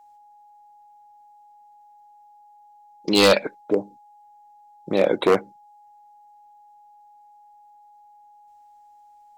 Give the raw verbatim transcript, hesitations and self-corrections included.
Ja, okay. Ja, okay.